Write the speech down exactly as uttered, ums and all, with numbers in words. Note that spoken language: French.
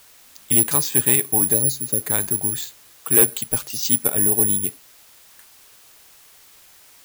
Il est transféré au Darüşşafaka Doğuş, club qui participe à l'Euroligue.